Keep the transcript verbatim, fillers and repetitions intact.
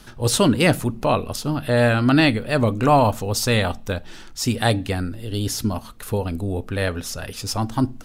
Og sånn er fotball, altså. Eh, men jeg, jeg var glad for å se at eh, si Eggen Rismark får en god opplevelse, ikke sant? Han,